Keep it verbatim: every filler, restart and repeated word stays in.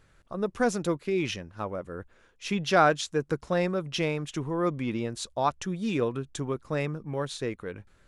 On the present occasion, however, she judged that the claim of James to her obedience ought to yield to a claim more sacred.